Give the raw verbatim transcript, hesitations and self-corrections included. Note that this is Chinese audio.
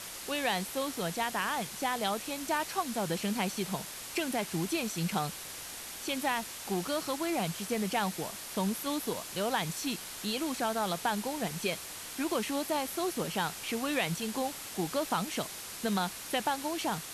微软搜索加答案加聊天加创造的生态系统正在逐渐形成。现在，谷歌和微软之间的战火从搜索、浏览器一路烧到了办公软件。如果说在搜索上是微软进攻，谷歌防守，那么在办公上